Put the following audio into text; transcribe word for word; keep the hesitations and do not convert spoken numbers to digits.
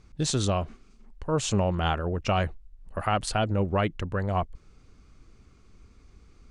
This is a personal matter which I perhaps have no right to bring up.